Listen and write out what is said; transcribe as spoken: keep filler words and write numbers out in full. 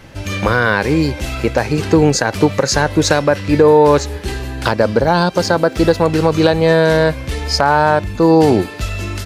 Mari kita hitung satu persatu sahabat Kidos. Ada berapa sahabat Kidos mobil-mobilannya? Satu,